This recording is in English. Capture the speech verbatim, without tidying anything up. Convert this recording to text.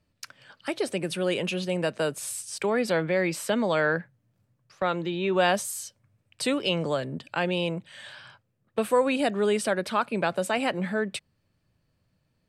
I just think it's really interesting that the stories are very similar from the U S to England. I mean, before we had really started talking about this, I hadn't heard